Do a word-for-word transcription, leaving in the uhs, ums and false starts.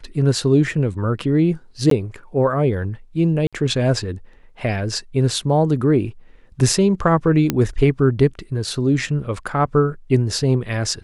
in a solution of mercury, zinc, or iron in nitrous acid has, in a small degree, the same property with paper dipped in a solution of copper in the same acid.